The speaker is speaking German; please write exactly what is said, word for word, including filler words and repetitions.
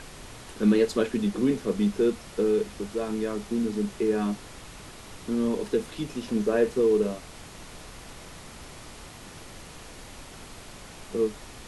Wenn man jetzt zum Beispiel die Grünen verbietet, äh, ich würde sagen, ja, Grüne sind eher äh, auf der friedlichen Seite oder äh,